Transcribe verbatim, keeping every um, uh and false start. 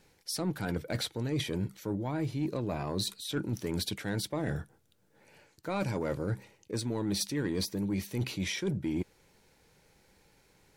some kind of explanation for why he allows certain things to transpire. God, however, is more mysterious than we think he should be.